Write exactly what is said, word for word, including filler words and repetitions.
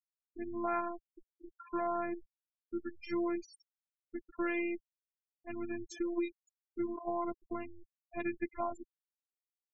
We laugh, we cried, we rejoiced, we prayed, and within two weeks we were on a plane headed to Gaza.